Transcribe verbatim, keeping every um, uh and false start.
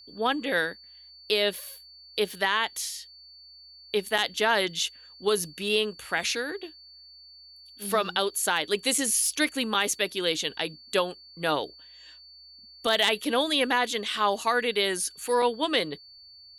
wonder if if that if that judge was being pressured mm-hmm. from outside. Like, this is strictly my speculation. I don't know. But I can only imagine how hard it is for a woman